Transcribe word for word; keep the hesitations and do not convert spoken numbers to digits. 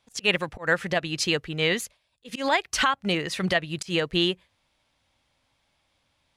investigative reporter for W T O P News. If you like top news from W T O P,